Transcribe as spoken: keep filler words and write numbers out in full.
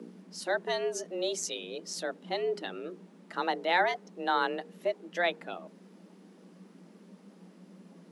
Serpens nisi serpentum commanderit non fit Draco.